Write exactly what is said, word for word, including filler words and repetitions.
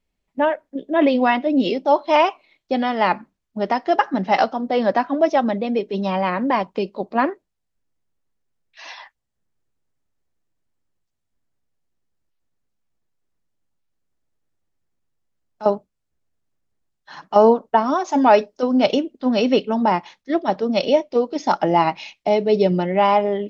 nó nó liên quan tới nhiều yếu tố khác, cho nên là người ta cứ bắt mình phải ở công ty, người ta không có cho mình đem việc về nhà làm, bà kỳ cục lắm. Ừ. Ừ đó, xong rồi tôi nghĩ tôi nghỉ việc luôn bà. Lúc mà tôi nghỉ á, tôi cứ sợ là ê bây giờ mình ra